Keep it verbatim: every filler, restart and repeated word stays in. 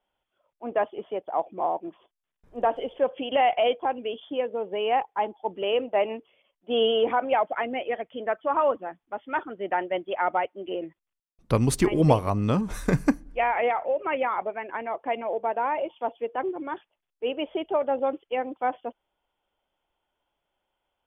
Und das ist jetzt auch morgens. Und das ist für viele Eltern, wie ich hier so sehe, ein Problem, denn die haben ja auf einmal ihre Kinder zu Hause. Was machen sie dann, wenn sie arbeiten gehen? Dann muss die ein Oma ran, ne? ja, ja, Oma ja, aber wenn eine, keine Oma da ist, was wird dann gemacht? Babysitter oder sonst irgendwas? Das